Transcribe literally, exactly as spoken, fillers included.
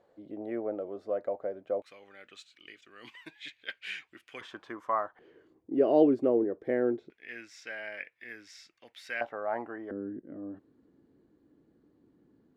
You knew when it was like, okay, the joke's over now, just leave the room. We've pushed it too far. You always know when your parent is uh, is upset or angry or, or